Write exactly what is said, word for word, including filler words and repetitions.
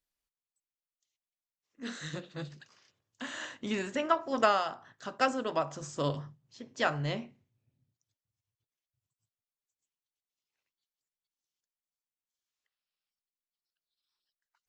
이게 생각보다 가까스로 맞췄어. 쉽지 않네.